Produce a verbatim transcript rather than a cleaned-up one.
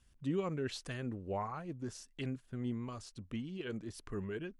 Do you understand why this infamy must be and is permitted?